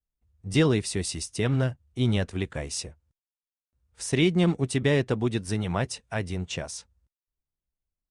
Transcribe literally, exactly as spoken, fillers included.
Делай все системно и не отвлекайся. В среднем у тебя это будет занимать один час.